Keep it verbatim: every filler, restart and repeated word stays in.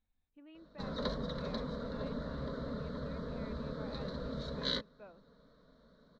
He leaned back in his chair, and I advised, and we observed parody of our attitudes in front of both.